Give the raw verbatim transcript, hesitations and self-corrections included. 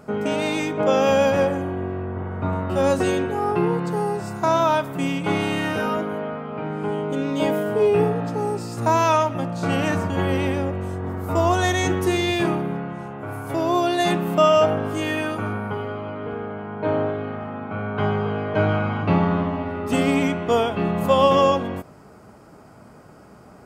deeper, 'cause you know just how I feel, and you feel just how much is real. I'm falling into you, I'm falling for you. Deeper, falling.